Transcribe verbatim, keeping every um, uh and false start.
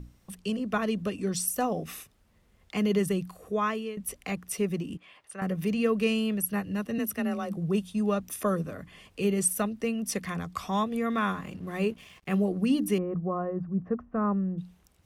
anybody but yourself. And it is a quiet activity. It's not a video game. It's not nothing that's going to like wake you up further. It is something to kind of calm your mind, right? And what we did was we took some